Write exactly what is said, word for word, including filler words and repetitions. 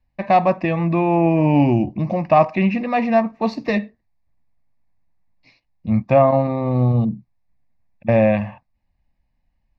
acaba tendo um contato que a gente não imaginava que fosse ter. Então, é,